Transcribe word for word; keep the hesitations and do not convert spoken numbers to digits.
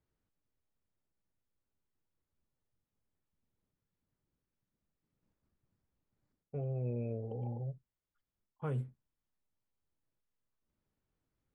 おー、はい。